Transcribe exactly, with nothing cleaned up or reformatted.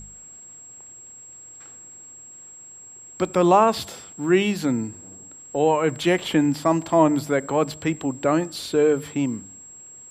But the last reason or objection sometimes that God's people don't serve Him